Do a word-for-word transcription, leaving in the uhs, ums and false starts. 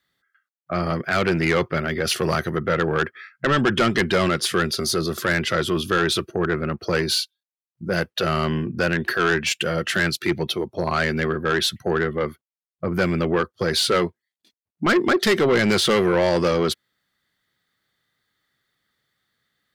um, out in the open, I guess, for lack of a better word. I remember Dunkin' Donuts, for instance, as a franchise, was very supportive in a place that um, that encouraged uh, trans people to apply, and they were very supportive of, of them in the workplace. So my, my takeaway on this overall, though, is